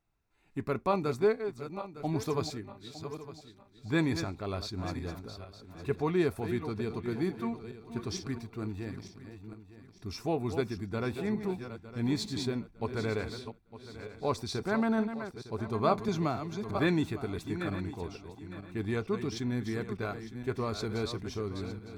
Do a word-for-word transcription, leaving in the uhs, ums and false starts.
Υπερπάντας δε, όμως το βασίλειο. Δεν ήσαν καλά σημάδια αυτά. Και πολύ εφοβήτω δια το παιδί του και το σπίτι του εν γέννη. Τους φόβους δε και την ταραχήν του ενίσχυσεν ο τερερές. Ώστις επέμενεν ότι το βάπτισμα δεν είχε τελεστεί κανονικός. Και δια τούτο συνέβη έπειτα και το ασεβές επεισόδιο.